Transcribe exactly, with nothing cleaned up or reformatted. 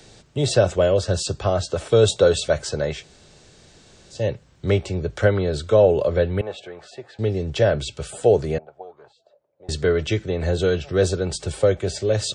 New South Wales has surpassed the first dose vaccination, meeting the Premier's goal of administering six million jabs before the end of August. Miz Berejiklian has urged residents to focus less